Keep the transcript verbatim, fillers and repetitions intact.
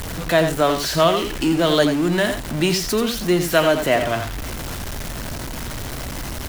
el cas del Sol i de la Lluna vistos des de la Terra.